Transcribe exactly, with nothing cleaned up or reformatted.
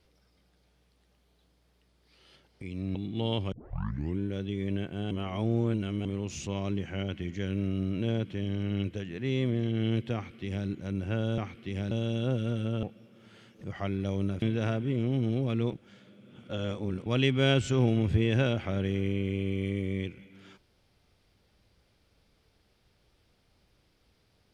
إن الله يحب الذين آمنوا وعملوا الصالحات جنات تجري من تحتها الأنهار يحلون من ذهب ولؤلؤ ولباسهم فيها حرير